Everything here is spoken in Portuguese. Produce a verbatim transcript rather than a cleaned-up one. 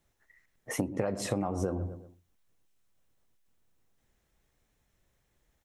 assim, tradicionalzão.